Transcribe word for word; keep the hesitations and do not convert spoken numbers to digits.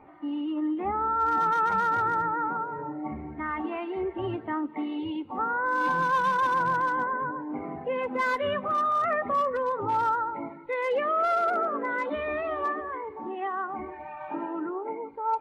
停了，那夜莺低声细唱，月下的花儿都入梦，只有那夜莺